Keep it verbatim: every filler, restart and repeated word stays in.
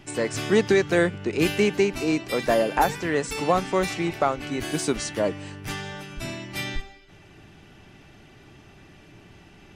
Text free Twitter to eight eight eight eight or dial asterisk one four three pound key to subscribe.